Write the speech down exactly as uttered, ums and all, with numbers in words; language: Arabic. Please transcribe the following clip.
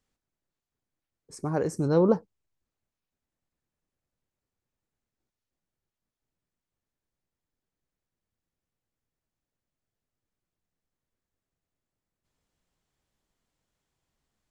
اسمها على اسم دولة.